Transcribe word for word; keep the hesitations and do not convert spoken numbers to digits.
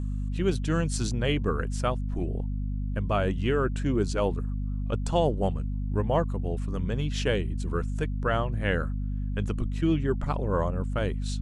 She was Durance's neighbor at Southpool, and by a year or two his elder, a tall woman, remarkable for the many shades of her thick brown hair and the peculiar pallor on her face.